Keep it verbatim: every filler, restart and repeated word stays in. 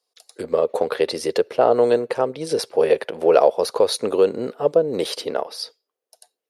Über konkretisierte Planungen kam dieses Projekt wohl auch aus Kostengründen aber nicht hinaus.